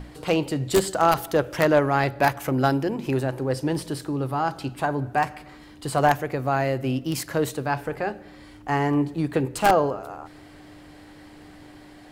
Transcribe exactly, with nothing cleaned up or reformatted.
Painted just after Preller arrived back from London. He was at the Westminster School of Art. He travelled back to South Africa via the east coast of Africa, and you can tell uh,